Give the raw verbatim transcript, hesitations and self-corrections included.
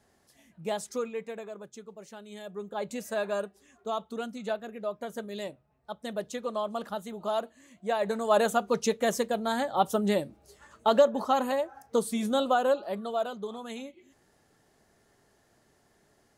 Gastro related अगर बच्चे को परेशानी है, ब्रोंकाइटिस है अगर, तो आप तुरंत ही जाकर के डॉक्टर से मिलें। अपने बच्चे को नॉर्मल खांसी बुखार या एडेनोवायरस आपको चेक कैसे करना है आप समझें। अगर बुखार है तो सीजनल वायरल, एडेनोवायरल दोनों में ही